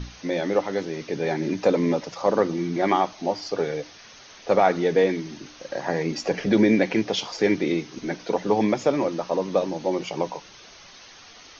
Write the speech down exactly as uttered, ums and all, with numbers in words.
ما يعملوا حاجة زي كده. يعني انت لما تتخرج من جامعة في مصر آه، تبع اليابان، هيستفيدوا منك انت شخصيا بايه؟ انك تروح لهم مثلا، ولا خلاص بقى الموضوع ملوش علاقة؟